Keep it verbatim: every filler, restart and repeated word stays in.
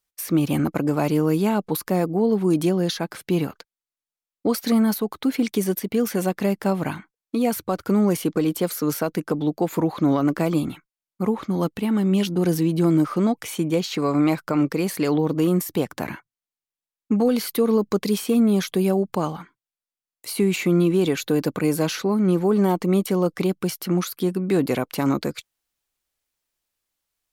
— смиренно проговорила я, опуская голову и делая шаг вперед. Острый носок туфельки зацепился за край ковра. Я споткнулась и, полетев с высоты каблуков, рухнула на колени. Рухнула прямо между разведённых ног сидящего в мягком кресле лорда-инспектора. Боль стерла потрясение, что я упала. Все еще не веря, что это произошло, невольно отметила крепость мужских бедер, обтянутых